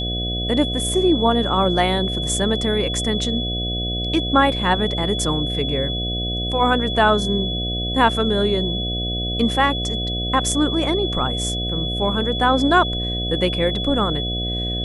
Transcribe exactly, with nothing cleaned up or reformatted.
that if the city wanted our land for the cemetery extension, it might have it at its own figure. four hundred thousand, half a million. In fact, at absolutely any price, from four hundred thousand up, that they cared to put on it.